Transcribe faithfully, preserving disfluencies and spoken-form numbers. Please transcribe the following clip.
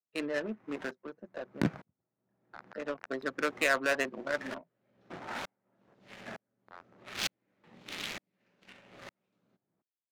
general mi, mi respuesta también. Pero pues yo creo que habla del lugar, ¿no?